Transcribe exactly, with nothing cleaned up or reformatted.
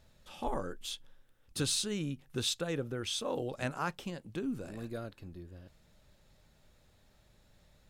hearts to see the state of their soul, and I can't do that. Only God can do that.